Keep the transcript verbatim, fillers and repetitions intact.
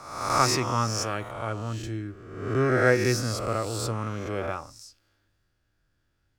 classic ones like I want to build a great business, but I also want to enjoy balance.